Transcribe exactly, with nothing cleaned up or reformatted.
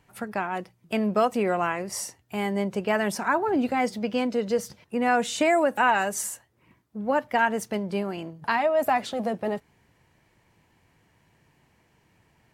for God in both of your lives and then together. And so I wanted you guys to begin to just, you know, share with us what God has been doing. I was actually the beneficiary